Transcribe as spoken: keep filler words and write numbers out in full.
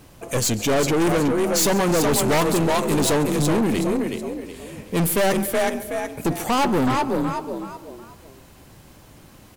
as a judge, or even someone that was welcome in his own community. In fact, the problem